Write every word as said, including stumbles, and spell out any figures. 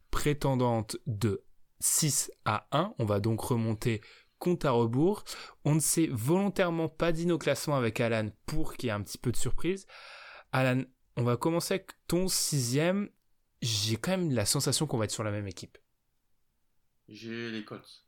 prétendante de six à un. On va donc remonter compte à rebours. On ne s'est volontairement pas dit nos classements avec Alan pour qu'il y ait un petit peu de surprise. Alan, on va commencer avec ton sixième. J'ai quand même la sensation qu'on va être sur la même équipe. J'ai les Colts.